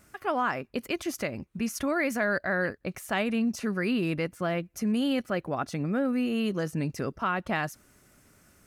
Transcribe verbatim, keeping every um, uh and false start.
not gonna lie, it's interesting. These stories are are exciting to read. It's like, to me, it's like watching a movie, listening to a podcast.